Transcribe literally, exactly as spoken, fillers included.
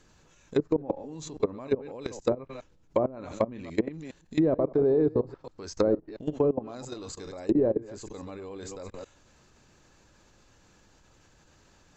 Es como un Super Mario All Star para la Family Game. Y aparte de eso, pues trae un juego más de los que traía ese Super Mario All Star.